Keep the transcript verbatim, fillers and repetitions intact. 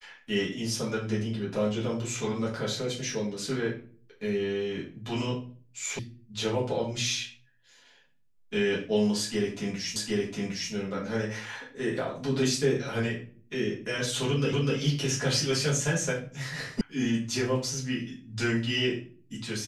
e, insanların dediğin gibi daha önceden bu sorunla karşılaşmış olması ve e, bunu so- cevap almış e, olması gerektiğini düşün gerektiğini düşünüyorum ben. Hani e, ya bu da işte hani e, eğer sorunla, sorunla ilk kez karşılaşan sensen e, cevapsız bir döngüye itiyorsun.